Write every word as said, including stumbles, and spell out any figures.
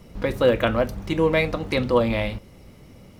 ไปเสิร์ชกันว่าที่นู่นแม่งต้องเตรียมตัวยังไง